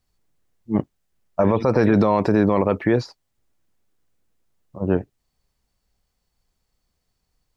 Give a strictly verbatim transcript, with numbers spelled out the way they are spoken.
Mm. Avant ça, t'étais dans, t'étais dans le rap U S? Ok.